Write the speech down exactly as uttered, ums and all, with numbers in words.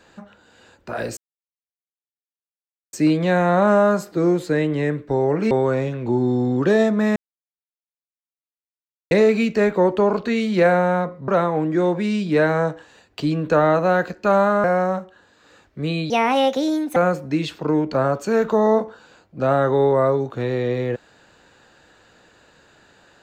Ta ezina ahaztu zeinen polioen gure me egiteko tortilla, braun jobila, kintadak ta mila egintzaz disfrutatzeko dago aukera.